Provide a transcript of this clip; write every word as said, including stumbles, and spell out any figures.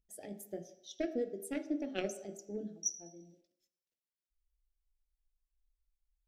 das als das Stöckel bezeichnete Haus als Wohnhaus verwendet.